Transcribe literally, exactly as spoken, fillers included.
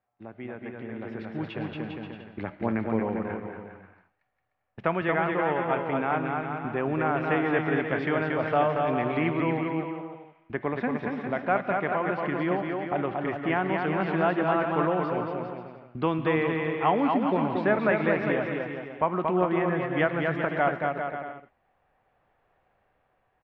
las vidas de quienes las escuchan y las ponen por obra. Estamos llegando al final de una serie de predicaciones basadas en el libro de Colosenses, la carta que Pablo escribió a los cristianos en una ciudad llamada Colosas, donde, aún sin conocer la iglesia, Pablo tuvo a bien enviarles esta carta